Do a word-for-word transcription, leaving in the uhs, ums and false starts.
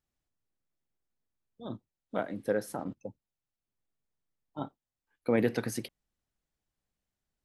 Ah, beh, interessante. Ah, come hai detto che si